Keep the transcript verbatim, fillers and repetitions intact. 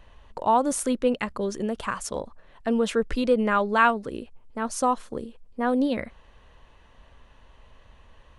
all the sleeping echoes in the castle, and was repeated now loudly, now softly, now near.